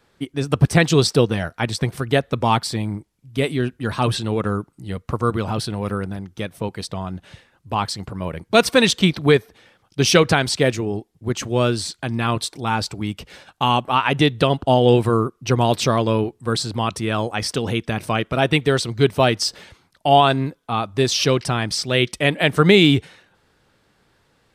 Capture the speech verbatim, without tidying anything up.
the potential is still there. I just think forget the boxing, get your, your house in order, your proverbial house in order, and then get focused on boxing promoting. Let's finish, Keith, with the Showtime schedule, which was announced last week. Uh, I did dump all over Jermall Charlo versus Montiel. I still hate that fight, but I think there are some good fights on uh, this Showtime slate. And and for me,